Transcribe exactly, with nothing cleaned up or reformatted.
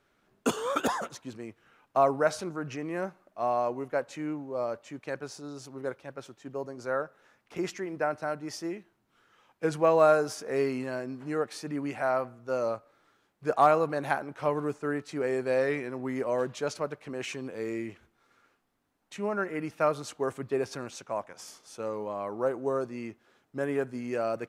excuse me, uh, Reston, Virginia. Uh, we've got two, uh, two campuses. We've got a campus with two buildings there. K Street in downtown D C, as well as a, uh, in New York City, we have the, the Isle of Manhattan covered with thirty-two A of A, and we are just about to commission a two hundred eighty thousand square foot data center in Secaucus. So uh, right where the, many of the, uh, the